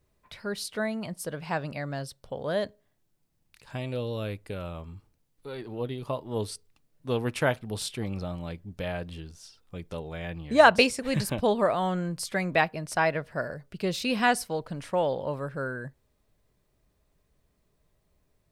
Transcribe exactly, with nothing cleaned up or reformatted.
terse string instead of having Hermes pull it. Kind of like, um, what do you call those, the retractable strings on like badges, like the lanyards. Yeah, basically just pull her own string back inside of her because she has full control over her